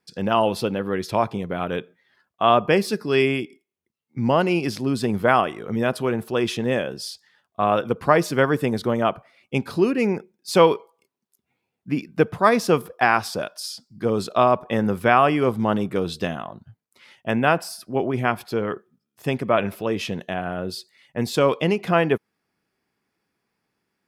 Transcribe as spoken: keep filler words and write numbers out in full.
and now all of a sudden everybody's talking about it. Uh, basically, money is losing value. I mean, that's what inflation is. Uh, the price of everything is going up, including, so the the price of assets goes up and the value of money goes down. And that's what we have to think about inflation as. And so any kind of